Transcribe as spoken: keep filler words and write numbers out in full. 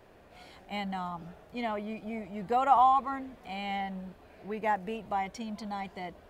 And, um, you know, you, you, you go to Auburn, and we got beat by a team tonight that